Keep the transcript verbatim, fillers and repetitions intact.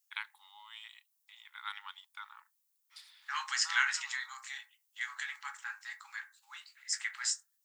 era cool y, y era animalita, ¿no? No, pues claro, es que yo digo que, yo digo que lo impactante de comer cuy es que pues